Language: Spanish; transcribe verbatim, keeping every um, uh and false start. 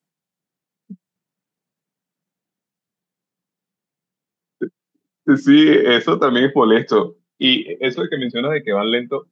Sí, eso también es molesto. Y eso de que mencionas de que van lento,